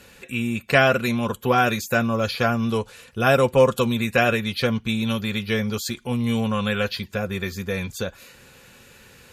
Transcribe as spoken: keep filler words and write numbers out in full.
I carri mortuari stanno lasciando l'aeroporto militare di Ciampino, dirigendosi ognuno nella città di residenza.